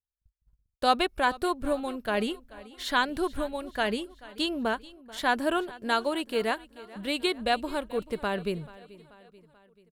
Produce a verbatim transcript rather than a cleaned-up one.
তবে প্রাতঃভ্রমণকারী, সান্ধ্যভ্রমণকারী কিংবা সাধারণ নাগরিকেরা ব্রিগেড ব্যবহার করতে পারবেন।